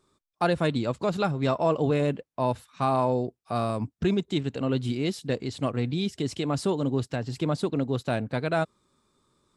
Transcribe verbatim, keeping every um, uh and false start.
R F I D, of course lah, we are all aware of how um, primitive the technology is, that it's not ready. Sikit-sikit masuk, kena ghost stun. Sikit-sikit masuk, kena ghost stun. Kadang-kadang